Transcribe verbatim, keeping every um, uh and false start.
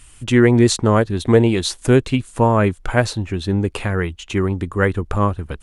During this night, as many as thirty-five passengers in the carriage during the greater part of it